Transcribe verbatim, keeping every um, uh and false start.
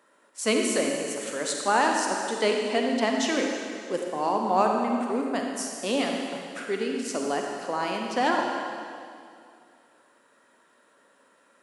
Sing Sing is a first-class, up-to-date penitentiary with all modern improvements and a pretty select clientele.